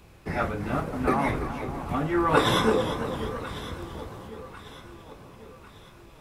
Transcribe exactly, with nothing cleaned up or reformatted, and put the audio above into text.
Have enough knowledge on your own